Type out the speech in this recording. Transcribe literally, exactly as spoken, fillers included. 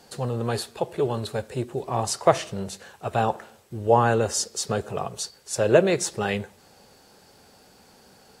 It's one of the most popular ones where people ask questions about wireless smoke alarms. So let me explain.